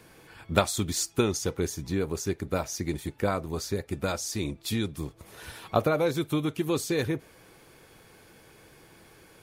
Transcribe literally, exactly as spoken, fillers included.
dá substância para esse dia, você que dá significado, você é que dá sentido, através de tudo que você